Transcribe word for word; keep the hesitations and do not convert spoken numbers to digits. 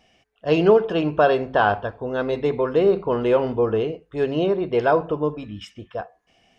È inoltre imparentata con Amédée Bollée e con Léon Bollée, pionieri dell'automobilistica.